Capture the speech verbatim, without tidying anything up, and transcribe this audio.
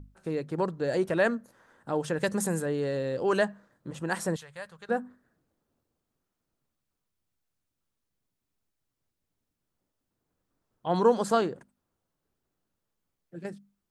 كي- كيبورد اي كلام، او شركات مثلا زي اولى، مش من احسن الشركات وكده. عمرهم قصير.